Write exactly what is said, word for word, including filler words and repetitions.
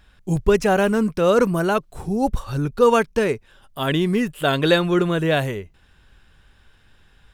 उपचारानंतर मला खूप हलकं वाटतंय आणि मी चांगल्या मूडमध्ये आहे.